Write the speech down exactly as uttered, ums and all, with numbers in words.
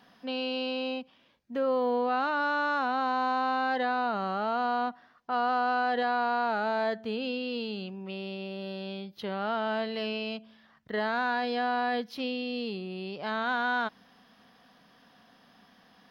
ने दुआरा आरती में चले राया छी आ